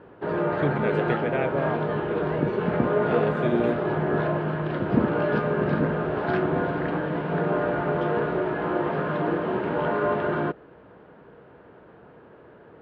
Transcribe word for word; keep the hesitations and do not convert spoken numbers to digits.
คือมันอาจจะเป็นไปได้ว่าเอ่อคือ